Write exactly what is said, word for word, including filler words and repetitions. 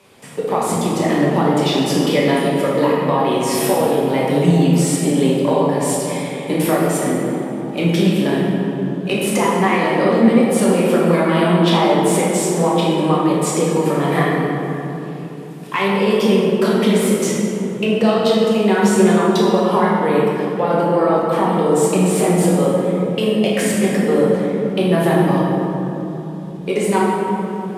The prosecutor and the politicians who care nothing for black bodies falling like leaves in late August, in Ferguson, in Cleveland, in Staten Island, only minutes away from where my own child sits watching the Muppets take over Manhattan. I am aching, complicit, indulgently nursing an October heartbreak while the world crumbles insensible, inexplicable in November. It is not